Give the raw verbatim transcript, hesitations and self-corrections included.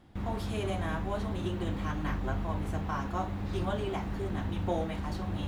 โอเคเลยนะเพราะว่าช่วงนี้ยิงเดินทางหนักแล้วพอมีสปาก็ยิงว่ารีแลกซ์ขึ้นอ่ะมีโปรไหมคะช่วงนี้